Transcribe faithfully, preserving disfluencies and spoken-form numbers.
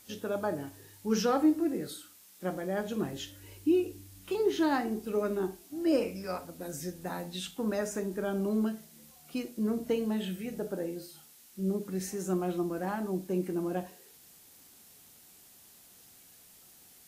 de trabalhar. O jovem, por isso, trabalhar demais. E quem já entrou na melhor das idades, começa a entrar numa que não tem mais vida para isso. Não precisa mais namorar, não tem que namorar.